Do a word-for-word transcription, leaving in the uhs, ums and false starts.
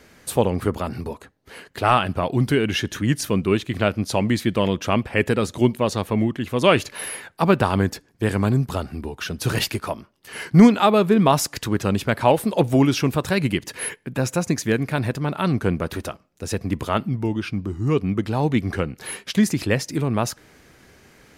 Herausforderung für Brandenburg. Klar, ein paar unterirdische Tweets von durchgeknallten Zombies wie Donald Trump hätte das Grundwasser vermutlich verseucht. Aber damit wäre man in Brandenburg schon zurechtgekommen. Nun aber will Musk Twitter nicht mehr kaufen, obwohl es schon Verträge gibt. Dass das nichts werden kann, hätte man ahnen können bei Twitter. Das hätten die brandenburgischen Behörden beglaubigen können. Schließlich lässt Elon Musk